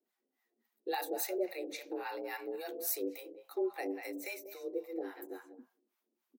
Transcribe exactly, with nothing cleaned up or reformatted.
La sua sede principale a New York City comprende sei studi di danza.